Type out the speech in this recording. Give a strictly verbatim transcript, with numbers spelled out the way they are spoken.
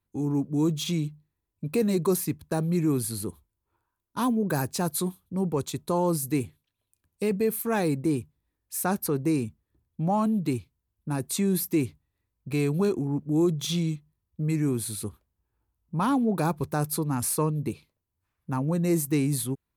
urukpu ojii nke na-egosipụta mmiri ozuzo. Anwụ ga-achatụ n'ụbọchị Tọzdee, ebe Fraịde, Satọde, Mọnde na Tuzdee ga-enwe urukpu ojii mmiri ozuzo, ma anwụ ga-apụtatụ na Sọnde na Wenesde izu